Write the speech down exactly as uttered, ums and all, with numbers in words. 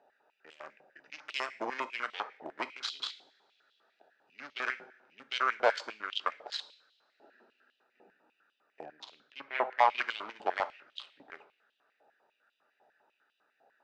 And if you can't do anything about your weaknesses, you better, you better invest in your strengths. And some people are probably going to leave the house because